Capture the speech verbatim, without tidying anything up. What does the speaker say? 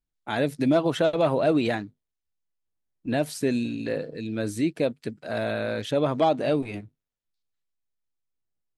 عارف دماغه شبهه قوي يعني. نفس ال- المزيكا بتبقى شبه بعض قوي يعني.